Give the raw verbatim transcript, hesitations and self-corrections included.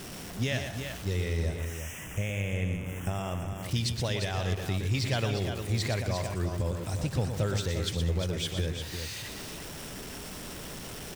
Yeah, yeah, yeah, yeah, yeah. yeah. And um, he's played out at the. He's got a little. He's got a golf group. I think on Thursdays when the weather's good.